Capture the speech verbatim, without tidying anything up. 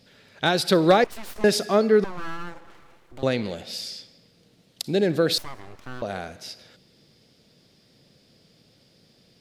As to righteousness under the law, blameless. And then in verse seven, Paul adds,